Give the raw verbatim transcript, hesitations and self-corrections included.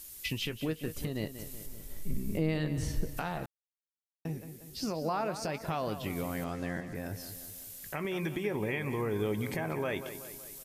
relationship with the tenant. And I, just a lot of psychology going on there, I guess. I mean, to be a landlord, though, you kind of like,